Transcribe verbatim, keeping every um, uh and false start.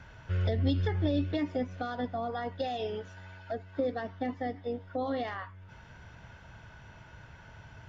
The free-to-play business model in online games was created by Tencent in Korea.